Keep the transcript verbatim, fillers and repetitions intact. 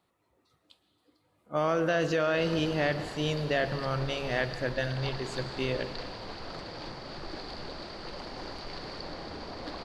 All the joy he had seen that morning had suddenly disappeared.